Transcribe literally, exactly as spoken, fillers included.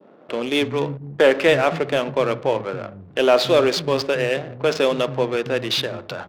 Un libro perché Africa è ancora povera e la sua risposta è: questa è una povertà di scelta.